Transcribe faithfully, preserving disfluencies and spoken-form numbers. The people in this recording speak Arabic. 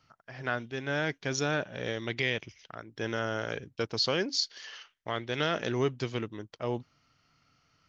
احنا عندنا كذا آه، مجال. عندنا داتا ساينس، وعندنا الويب ديفلوبمنت او